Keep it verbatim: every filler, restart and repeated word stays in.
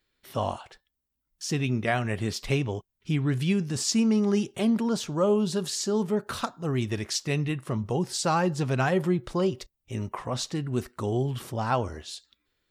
thought. Sitting down at his table, he reviewed the seemingly endless rows of silver cutlery that extended from both sides of an ivory plate encrusted with gold flowers.